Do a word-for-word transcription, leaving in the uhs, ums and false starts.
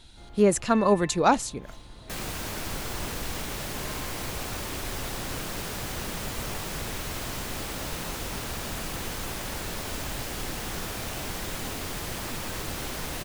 He has come over to us, you know.